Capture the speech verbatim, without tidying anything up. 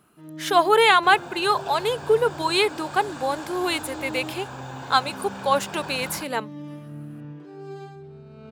শহরে আমার প্রিয় অনেকগুলো বইয়ের দোকান বন্ধ হয়ে যেতে দেখে আমি খুব কষ্ট পেয়েছিলাম।